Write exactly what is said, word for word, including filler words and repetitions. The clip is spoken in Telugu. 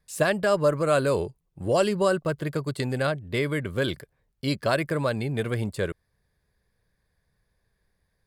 శాంటా బార్బరాలో వాలీబాల్ పత్రికకు చెందిన డేవిడ్ విల్క్, ఈ కార్యక్రమాన్ని నిర్వహించారు.